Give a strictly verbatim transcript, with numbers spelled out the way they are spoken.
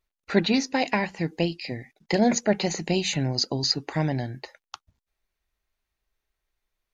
Produced by Arthur Baker, Dylan's participation was also prominent.